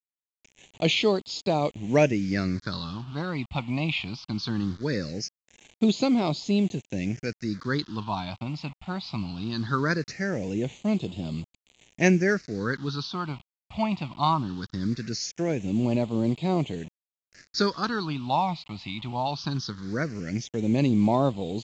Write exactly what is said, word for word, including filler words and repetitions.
A short, stout, ruddy young fellow, very pugnacious concerning whales, who somehow seemed to think that the great leviathans had personally and hereditarily affronted him, and therefore it was a sort of point of honour with him to destroy them whenever encountered. So utterly lost was he to all sense of reverence for the many marvels